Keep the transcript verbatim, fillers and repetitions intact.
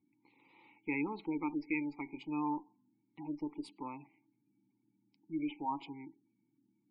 Yeah, you know what's great about this game is like there's no heads-up display. You just watch and